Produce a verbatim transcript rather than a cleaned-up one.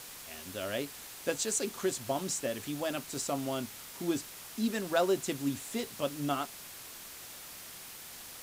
And, all right, that's just like Chris Bumstead. If he went up to someone who was even relatively fit but not